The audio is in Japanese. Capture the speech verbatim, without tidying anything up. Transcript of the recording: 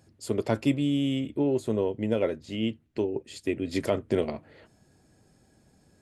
その焚き火をその見ながらじーっとしてる時間っていうのが